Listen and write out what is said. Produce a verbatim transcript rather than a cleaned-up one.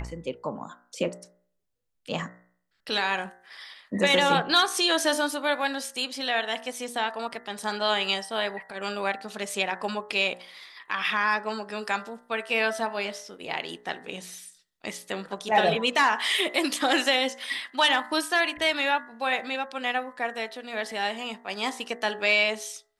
sentir cómoda, ¿cierto? Ya. Yeah. Claro. Entonces, pero sí. no, sí, o sea, son súper buenos tips y la verdad es que sí estaba como que pensando en eso de buscar un lugar que ofreciera como que, ajá, como que un campus, porque, o sea, voy a estudiar y tal vez esté un poquito claro. limitada. Entonces, bueno, justo ahorita me iba, me iba a poner a buscar, de hecho, universidades en España, así que tal vez